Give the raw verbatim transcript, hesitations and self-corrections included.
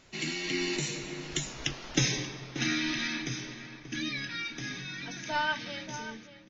I saw him